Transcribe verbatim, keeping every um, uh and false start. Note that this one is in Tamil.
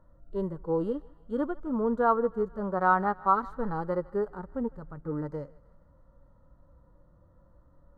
இந்த கோயில் இருபத்தி மூன்றாவது தீர்த்தங்கரான பார்ஸ்வநாதருக்கு அர்ப்பணிக்கப்பட்டுள்ளது.